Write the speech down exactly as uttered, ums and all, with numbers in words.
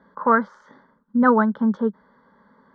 Of course, no one can take